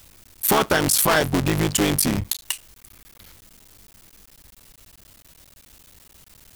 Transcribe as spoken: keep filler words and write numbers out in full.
four times five will give you twenty.